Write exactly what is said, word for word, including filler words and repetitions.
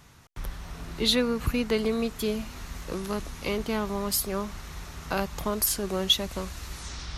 Je vous prie de limiter votre intervention à trente secondes chacun.